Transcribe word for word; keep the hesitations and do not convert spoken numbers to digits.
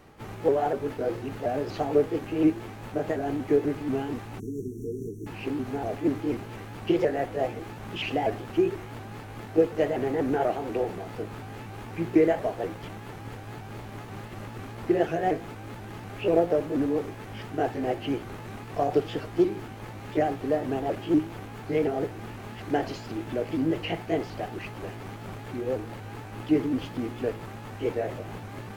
O var burada zikler, sağlıktaki mesela görürüm şimdi ne yapayım ki gecelerde işlerdi ki göttelemene merhamda olmasın. Bir böyle bakayım ki. Bilakare sonra da bunun xidmətinə ki adı çıxdı, gəldilər mənə ki Zeynalı xidmət istəyiblər, filmdə kətdən istəmişdilər. Yox, gedim istəyiblər, gedərlər.